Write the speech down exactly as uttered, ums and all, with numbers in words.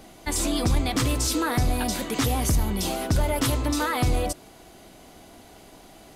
I see you when that bitch smiling. I put the gas on it, but I kept the mileage.